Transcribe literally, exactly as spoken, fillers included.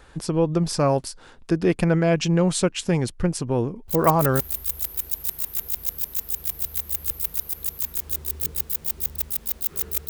principled themselves, that they can imagine no such thing as principle or honor.